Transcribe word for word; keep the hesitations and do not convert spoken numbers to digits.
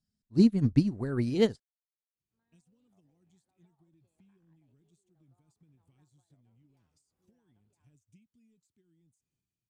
Leave him be where he is.